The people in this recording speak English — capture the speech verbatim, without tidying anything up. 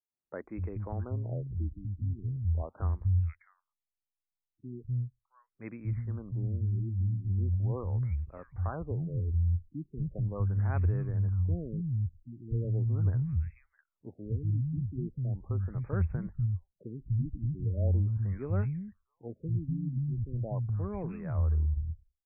by T K Coleman at T T P dot com. Maybe each human being leads a unique world, a private world, teaching from those inhabited and experienced low-level humans. If reality differs from person to person, can this be reality singular, or can we be speaking about plural reality?